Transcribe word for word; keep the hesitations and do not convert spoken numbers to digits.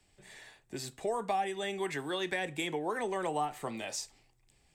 This is poor body language, a really bad game, but we're going to learn a lot from this.